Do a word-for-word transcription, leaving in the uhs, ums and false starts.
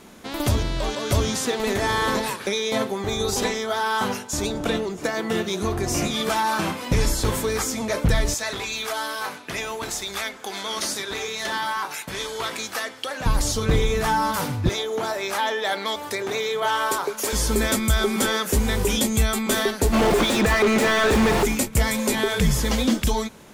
Se me da, ella conmigo se va, sin preguntar me dijo que sí va, eso fue sin gastar saliva, le voy a enseñar cómo se le da, le voy a quitar toda la soledad, le voy a dejar la no te eleva, fue una mamá, fue una guiña más, como piraña, le metí caña, le hice mi tono.